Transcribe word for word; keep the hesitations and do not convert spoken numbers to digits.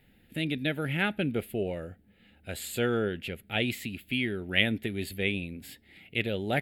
thing had never happened before. A surge of icy fear ran through his veins. It electrified